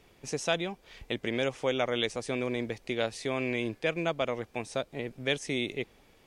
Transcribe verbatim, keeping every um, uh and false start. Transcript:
Necesario. El primero fue la realización de una investigación interna para eh, ver si eh,